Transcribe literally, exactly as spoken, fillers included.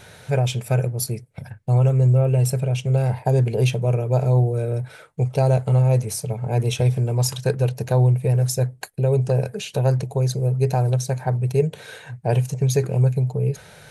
سافر عشان فرق بسيط. او انا من النوع اللي هيسافر عشان انا حابب العيشه بره بقى و... وبتاع. لا انا عادي الصراحه، عادي شايف ان مصر تقدر تكون فيها نفسك لو انت اشتغلت كويس وجيت على نفسك حبتين، عرفت تمسك اماكن كويس.